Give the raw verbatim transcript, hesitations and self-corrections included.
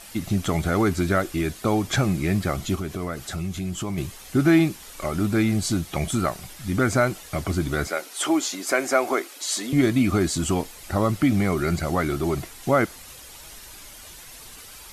请总裁魏哲家也都趁演讲机会对外澄清说明。刘德音啊，刘德音是董事长，礼拜三啊，不是礼拜三，出席三三会十一月例会时说，台湾并没有人才外流的问题，外